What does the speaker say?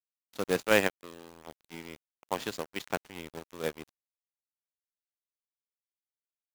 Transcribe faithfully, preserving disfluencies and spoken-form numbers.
So that's why you have to be conscious of which country you go to every